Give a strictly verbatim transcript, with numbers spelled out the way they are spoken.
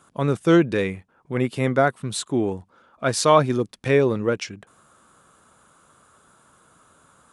On the third day, when he came back from school, I saw he looked pale and wretched.